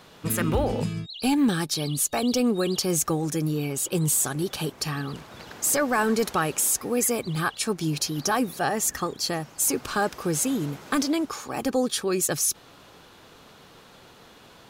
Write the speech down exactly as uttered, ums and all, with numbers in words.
and more. Imagine spending winter's golden years in sunny Cape Town, surrounded by exquisite natural beauty, diverse culture, superb cuisine, and an incredible choice of